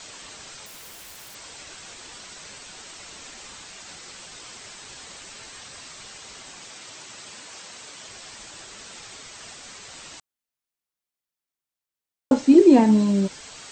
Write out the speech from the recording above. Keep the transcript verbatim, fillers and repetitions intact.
الفيل يعني